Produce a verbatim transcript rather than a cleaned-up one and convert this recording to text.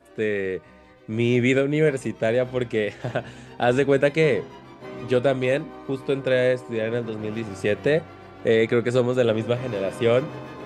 este, mi vida universitaria porque haz de cuenta que yo también justo entré a estudiar en el dos mil diecisiete, eh, creo que somos de la misma generación.